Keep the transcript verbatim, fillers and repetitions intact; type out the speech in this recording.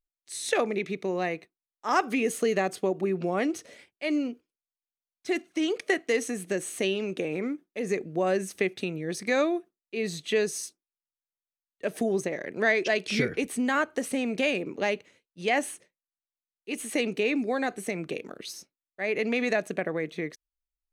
so many people like, obviously that's what we want. And to think that this is the same game as it was fifteen years ago is just a fool's errand, right? Like, sure. It's not the same game. Like, yes, it's the same game. We're not the same gamers, right? And maybe that's a better way to explain.